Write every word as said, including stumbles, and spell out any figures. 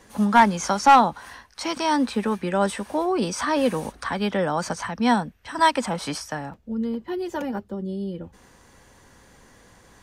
공간이 있어서 최대한 뒤로 밀어주고 이 사이로 다리를 넣어서 자면 편하게 잘 수 있어요. 오늘 편의점에 갔더니 이렇게